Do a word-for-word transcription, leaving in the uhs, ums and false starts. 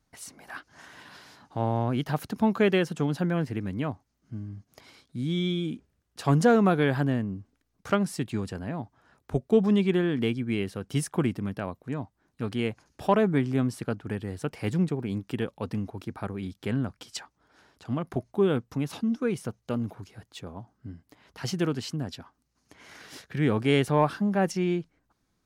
했습니다. 어, 이 다프트 펑크에 대해서 조금 설명을 드리면요. 음, 이 전자음악을 하는 프랑스 듀오잖아요. 복고 분위기를 내기 위해서 디스코 리듬을 따왔고요. 여기에 퍼렐 윌리엄스가 노래를 해서 대중적으로 인기를 얻은 곡이 바로 이 Get Lucky죠. 정말 복고 열풍의 선두에 있었던 곡이었죠. 음, 다시 들어도 신나죠. 그리고 여기에서 한 가지